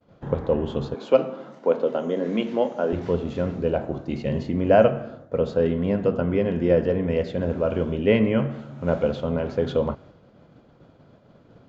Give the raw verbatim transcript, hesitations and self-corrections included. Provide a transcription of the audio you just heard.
supuesto abuso sexual, puesto también el mismo a disposición de la justicia. En similar procedimiento también el día de ayer, inmediaciones del barrio Milenio, una persona del sexo masculino